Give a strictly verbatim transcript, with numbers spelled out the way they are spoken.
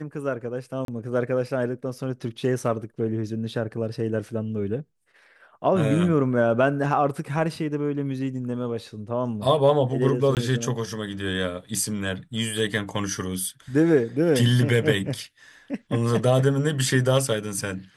Benim kız arkadaş, tamam mı? Kız arkadaşla ayrıldıktan sonra Türkçe'ye sardık, böyle hüzünlü şarkılar, şeyler falan böyle. Abi He. bilmiyorum ya, ben de artık her şeyde böyle müziği dinlemeye başladım, tamam mı? Abi ama bu Hele hele son gruplarda şey çok yaşanan. hoşuma gidiyor ya. İsimler. Yüz yüzeyken konuşuruz. Değil mi? Değil mi? Pilli bebek. Ondan sonra daha demin de bir şey daha saydın sen.